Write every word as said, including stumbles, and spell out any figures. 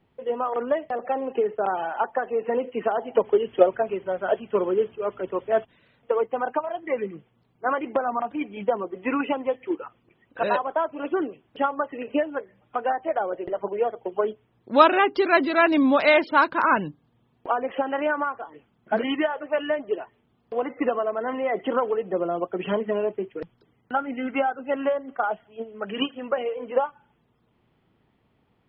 Deema olle halkan keessa akka keessanitti sa'aatii tokko jechuudha halkan keessa sa'aatii torba jechuudha akka Itoophiyaatti taphata markaba irratti deebinu nama dhibba lamaa fi digdama bidiruu shan jechuudha. Kan dhaabataa ture sun bishaan Masrii keessa fagaatee dhaabate lafa guyyaa tokko fa'i. Warra achirra jiran immoo eessaa ka'an? Aleksaandariyaa maa ka'an? Liibiyaa dhufellee jira. Walitti dabalama namni achirra walitti dabalama bakka bishaanii sana irratti jechuudha. Namni Liibiyaa dhufellee kaasii Magiriitiin bahee hin jira.